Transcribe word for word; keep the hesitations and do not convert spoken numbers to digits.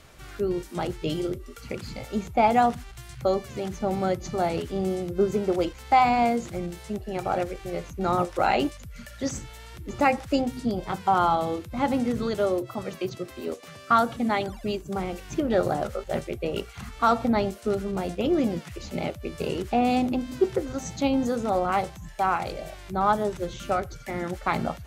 improve my daily nutrition. Instead of focusing so much like in losing the weight fast and thinking about everything that's not right, just start thinking about having this little conversation with you. How can I increase my activity levels every day? How can I improve my daily nutrition every day? And, and keep this change as a lifestyle, not as a short-term kind of